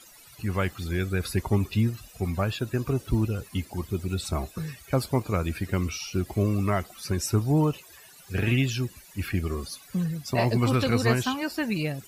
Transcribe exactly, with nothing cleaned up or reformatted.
que o vai cozer deve ser contido com baixa temperatura e curta duração. Caso contrário, ficamos com um naco sem sabor, rijo e fibroso. Uhum. São algumas das razões. A curta duração eu sabia.